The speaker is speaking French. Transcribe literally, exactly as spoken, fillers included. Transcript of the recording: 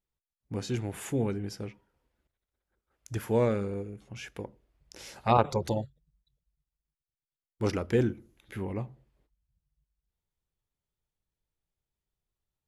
Moi aussi, je m'en fous en vrai des messages. Des fois, euh, enfin, je sais pas. Ah, t'entends. Moi, je l'appelle, puis voilà.